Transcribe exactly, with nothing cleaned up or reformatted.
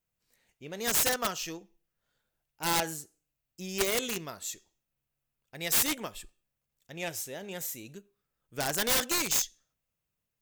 אם אני אעשה משהו, אז יהיה לי משהו. אני אשיג משהו. אני אעשה, אני אשיג, ואז אני ארגיש.